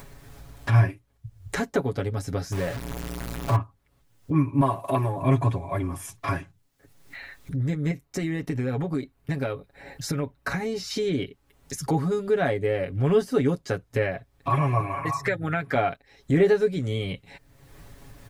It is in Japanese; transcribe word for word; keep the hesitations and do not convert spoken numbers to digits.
はい。立ったことあります？バスで。あ、うん、まあ、あの、あることはあります。はい。め、めっちゃ揺れてて、だから僕、なんか、その開始ごふんぐらいでものすごい酔っちゃって、あらららで、しら。かもなんか、揺れた時に、